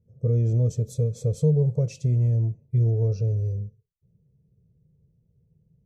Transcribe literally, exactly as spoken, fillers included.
произносится с особым почтением и уважением.